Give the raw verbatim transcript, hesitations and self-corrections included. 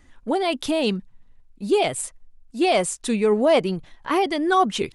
When I came, yes, yes, to your wedding, I had an object.